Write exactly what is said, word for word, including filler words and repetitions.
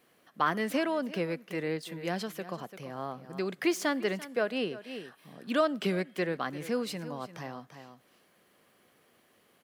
많은 새로운 계획들을 준비하셨을 것 같아요. 근데 우리 크리스찬들은 특별히 이런 계획들을 많이 세우시는 것 같아요.